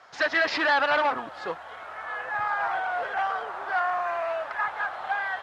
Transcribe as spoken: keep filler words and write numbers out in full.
Se ci riuscirei per la Roma Ruzzo.